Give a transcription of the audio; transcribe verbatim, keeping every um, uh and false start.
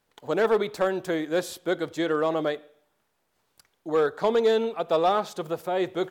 whenever we turn to this book of Deuteronomy, we're coming in at the last of the five books